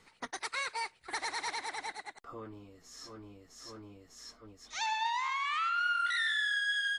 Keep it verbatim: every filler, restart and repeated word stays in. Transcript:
Ponies, ponies, ponies, ponies.